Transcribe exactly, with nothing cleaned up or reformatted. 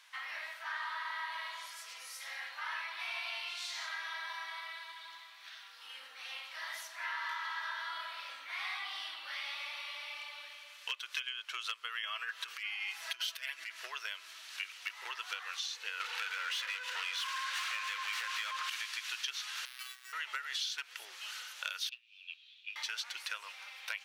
Well, to tell you the truth, I'm very honored to be to stand before them, be, before the veterans that, that are city employees, and that we had the opportunity to just very, very simple, uh, just to tell them thank you.